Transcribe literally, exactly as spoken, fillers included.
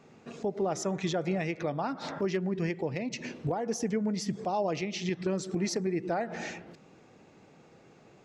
população que já vinha reclamar, hoje é muito recorrente. Guarda Civil Municipal, agente de trânsito, Polícia Militar,